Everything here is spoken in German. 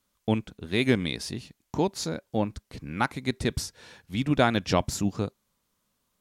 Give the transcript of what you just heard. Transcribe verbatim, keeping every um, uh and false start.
und regelmäßig kurze und knackige Tipps, wie du deine Jobsuche